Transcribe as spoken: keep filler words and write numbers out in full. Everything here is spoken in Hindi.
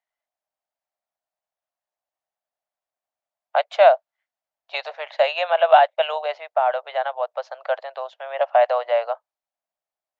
अच्छा, ये तो फिर सही है। मतलब आजकल लोग वैसे भी पहाड़ों पे जाना बहुत पसंद करते हैं, तो उसमें मेरा फायदा हो जाएगा।